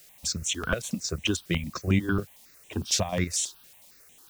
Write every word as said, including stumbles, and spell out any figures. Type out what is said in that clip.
Since your essence of just being clear, concise,